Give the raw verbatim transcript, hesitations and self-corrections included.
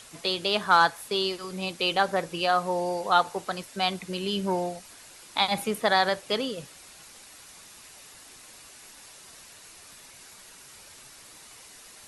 टेढ़े हाथ से उन्हें टेढ़ा कर दिया हो, आपको पनिशमेंट मिली हो, ऐसी शरारत करी है?